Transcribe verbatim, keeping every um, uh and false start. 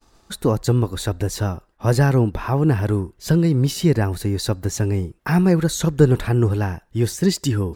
कस्तो अचम्मको शब्द छ। हजारौं भावनाहरू सँगै मिसिएर आउँछ यो शब्दसँगै। आमा एउटा शब्द नठान्नुहोला, यो सृष्टि हो।